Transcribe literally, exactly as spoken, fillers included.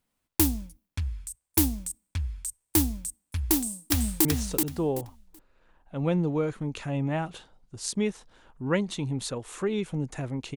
Smiths at the door, and when the workman came out, the smith, wrenching himself free from the tavern key,